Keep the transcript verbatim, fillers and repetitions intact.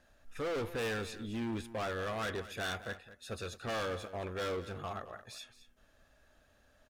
Thoroughfares used by a variety of traffic, such as cars on roads and highways.